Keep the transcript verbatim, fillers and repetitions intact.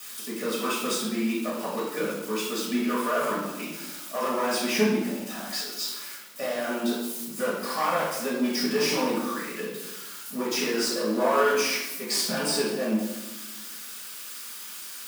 because we're supposed to be a public good. We're supposed to be here for everybody. Otherwise, we shouldn't be paying taxes. And the product that we traditionally created, which is a large, expensive, and